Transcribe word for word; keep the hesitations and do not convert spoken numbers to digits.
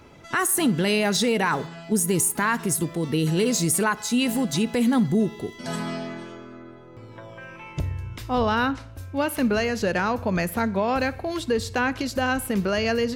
Assembleia Geral. Os destaques do Poder Legislativo de Pernambuco. Olá, o Assembleia Geral começa agora com os destaques da Assembleia Legislativa.